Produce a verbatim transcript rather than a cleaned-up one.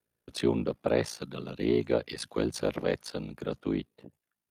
L'informaziun da pressa dalla Rega es quel servezzan gratuit.